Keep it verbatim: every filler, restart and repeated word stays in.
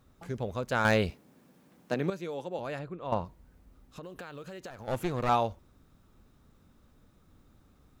คือผมเข้าใจแต่ในเมื่อซีอีโอเขาบอกว่าอยากให้คุณออกเขาต้องการลดค่าใช้จ่ายของออฟฟิศของเรา